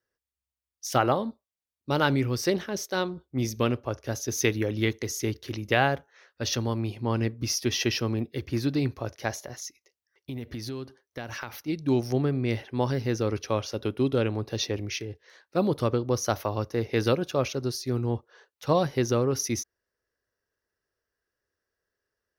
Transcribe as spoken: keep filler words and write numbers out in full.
سلام، من امیرحسین هستم، میزبان پادکست سریالی قصه کلیدر و شما میهمان بیست و ششمین اپیزود این پادکست هستید. این اپیزود در هفته دوم مهر ماه هزار و چهارصد و دو داره منتشر میشه و مطابق با صفحات هزار و چهارصد و سی و نه تا هزار و سیصد